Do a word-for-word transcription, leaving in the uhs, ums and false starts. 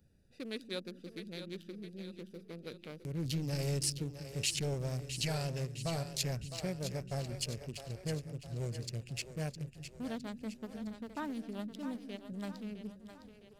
się myśli o tych wszystkich najbliższych i muszę jeszcze spędzać czas. Rodzina jest tu, teściowa, dziadek, babcia. Trzeba zapalić jakieś światełko, złożyć jakiś kwiatek. Teraz mam ciężko pamięć i łączymy się z naszymi